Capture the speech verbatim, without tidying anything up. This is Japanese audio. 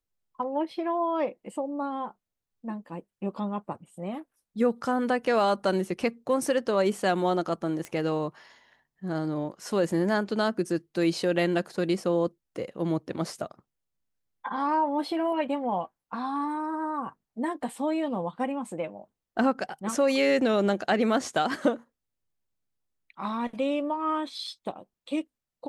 面白い。そんな、なんか予感があったんですね。予感だけはあったんですよ。結婚するとは一切思わなかったんですけど、あの、そうですね。なんとなくずっと一生連絡取りそうって思ってました。ああ、面白い。でも、ああ、なんかそういうのわかります、でも。あ、わかなんか、そういうのなんかありました？ありました。結